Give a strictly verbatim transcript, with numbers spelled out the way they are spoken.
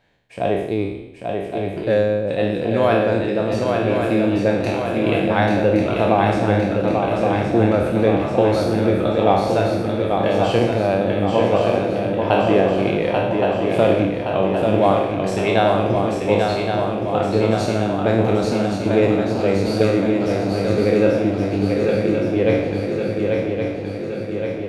مش عارف ايه مش عارف ايه آه النوع البنك ده مثلا نوع في بنك عام ده بيبقى تبع مثلا تبع مثلا حكومه في بنك خاص بيبقى تبع شركه شركه حد يعني حد يعني فردي او مجموعه مسؤولين عن مسؤولين عندنا مثلا بنك مثلا تجاري زي التجاري زي التجاري ده بيركز بيركز بيركز